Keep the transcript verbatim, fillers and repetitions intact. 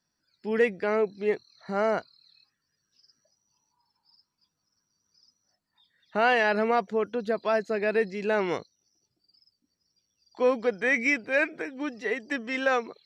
पूरे गांव में। हाँ हाँ यार, हमारा फोटो छपा है सगरे जिला में, को को देखी तो कुछ जाते बिला में।